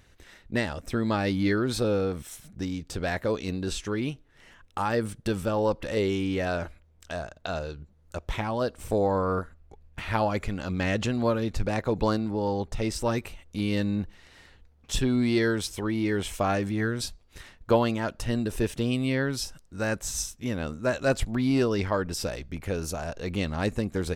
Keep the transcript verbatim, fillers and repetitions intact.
Now, through my years of the tobacco industry, I've developed a, uh, a, a palate for how I can imagine what a tobacco blend will taste like in two years, three years, five years. Going out ten to fifteen years, that's, you know, that that's really hard to say because, I, again, I think there's a